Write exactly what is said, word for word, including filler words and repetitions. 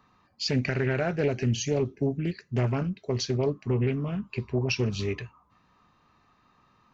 S'encarregarà de l'atenció al públic davant qualsevol problema que puga sorgir.